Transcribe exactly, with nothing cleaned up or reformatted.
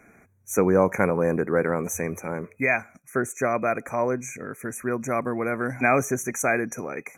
So we all kind of landed right around the same time. Yeah, first job out of college or first real job or whatever. And I was just excited to like